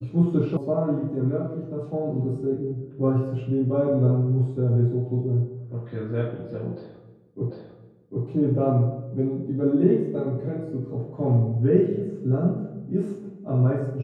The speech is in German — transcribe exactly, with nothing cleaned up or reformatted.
Ich wusste schon, Botswana liegt ja nördlich davon und deswegen war ich zwischen den beiden, dann musste ja Lesotho sein. Okay, sehr gut, sehr gut. Ok okay, dann, wenn du überlegst, dann könntest du drauf kommen. Welches Land isst am meisten